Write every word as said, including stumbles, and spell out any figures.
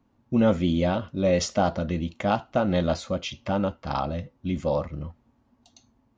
Una via le è stata dedicata nella sua città natale, Livorno.